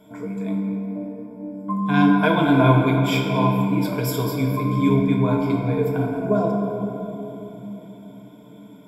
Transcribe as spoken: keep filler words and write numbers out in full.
reading. And I want to know which of these crystals you think you'll be working with and well.